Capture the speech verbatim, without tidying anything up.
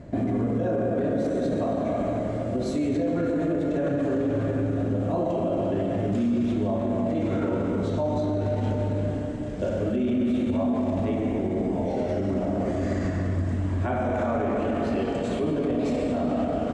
There against this culture that sees everything as temporary and that ultimately believes you are incapable of responsibility, that believes you are incapable of true love. Have the courage, he says, to swim against the current